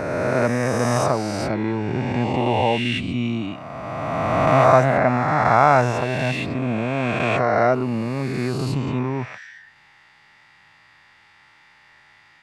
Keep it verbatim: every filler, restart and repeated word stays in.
saúde, pelo hobby e fazer uma casa, do mundo,